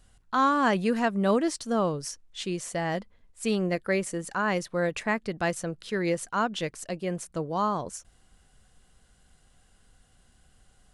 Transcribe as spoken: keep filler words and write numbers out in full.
"Ah, you have noticed those," she said, seeing that Grace's eyes were attracted by some curious objects against the walls.